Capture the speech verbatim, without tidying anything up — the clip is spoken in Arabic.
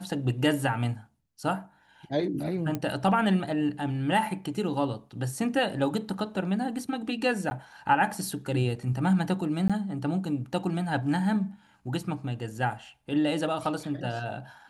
نفسك بتجزع منها، صح؟ ايوه ايوه. فانت طبعا الم- الاملاح الكتير غلط، بس انت لو جيت تكتر منها جسمك بيجزع. على عكس السكريات، انت مهما تاكل منها، انت ممكن تاكل منها بنهم وجسمك ما يجزعش، الا اذا بقى خلاص انت ماشي.